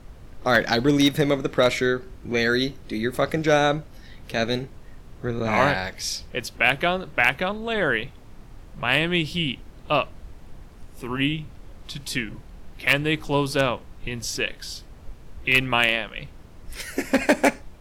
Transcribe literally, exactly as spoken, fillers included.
Alright, I relieve him of the pressure. Larry, do your fucking job. Kevin, relax. Right. It's back on back on Larry. Miami Heat up three to two. Can they close out in six in Miami?